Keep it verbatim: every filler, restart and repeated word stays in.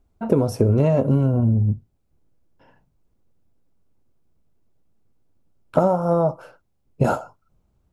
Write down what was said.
ってますよね。うん。ああ、いや。